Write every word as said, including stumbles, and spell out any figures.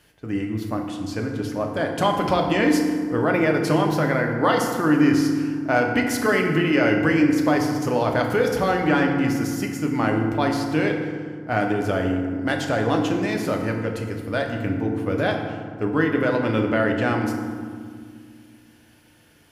to the Eagles Function Centre, just like that. Time for club news. We're running out of time, so I'm going to race through this uh, big screen video, bringing Spaces to life. Our first home game is the sixth of May. We play Sturt. Uh, there's a match day luncheon there, so if you haven't got tickets for that, you can book for that. The redevelopment of the Barry Jums